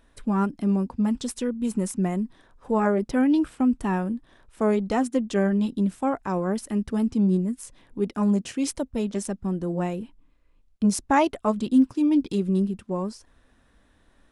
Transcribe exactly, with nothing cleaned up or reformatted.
one among Manchester businessmen who are returning from town, for it does the journey in four hours and twenty minutes, with only three stoppages upon the way. In spite of the inclement evening it was,